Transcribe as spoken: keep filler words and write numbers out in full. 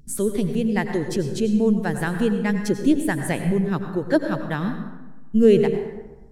Số thành viên là tổ trưởng chuyên môn và giáo viên đang trực tiếp giảng dạy môn học của cấp học đó. Người đã